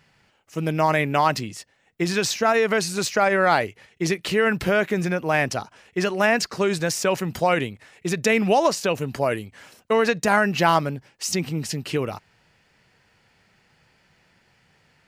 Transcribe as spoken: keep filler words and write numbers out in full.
from the nineteen nineties? Is it Australia versus Australia A? Is it Kieran Perkins in Atlanta? Is it Lance Klusener self-imploding? Is it Dean Wallace self-imploding? Or is it Darren Jarman sinking St Kilda?